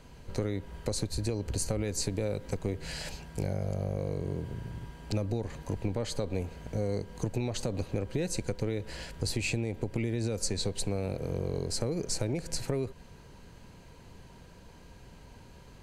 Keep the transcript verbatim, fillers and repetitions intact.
который, по сути дела, представляет себя такой э, набор крупномасштабный, э, крупномасштабных мероприятий, которые посвящены популяризации, собственно, э, самих цифровых